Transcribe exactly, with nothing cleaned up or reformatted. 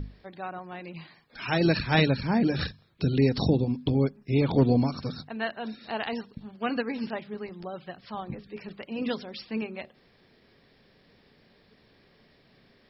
Lord God Almighty. Heilig, heilig, heilig. De leert God om, de Heer God almachtig. And that, um, and I, one of the reasons I really love that song is because the angels are singing it.